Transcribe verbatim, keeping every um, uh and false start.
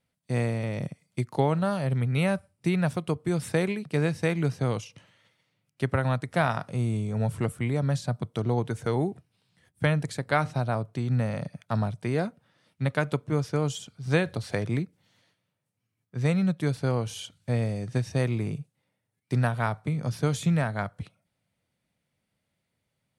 ε, εικόνα, ερμηνεία, τι είναι αυτό το οποίο θέλει και δεν θέλει ο Θεός. Και πραγματικά η ομοφυλοφιλία μέσα από το λόγο του Θεού φαίνεται ξεκάθαρα ότι είναι αμαρτία, είναι κάτι το οποίο ο Θεός δεν το θέλει. Δεν είναι ότι ο Θεός ε, δεν θέλει την αγάπη, ο Θεός είναι αγάπη.